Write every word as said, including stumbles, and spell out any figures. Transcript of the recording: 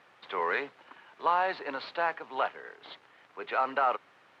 story lies in a stack of letters, which undoubtedly